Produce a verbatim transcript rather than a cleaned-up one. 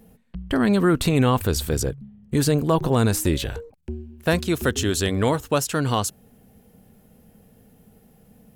during a routine office visit using local anesthesia. Thank you for choosing Northwestern Hospital.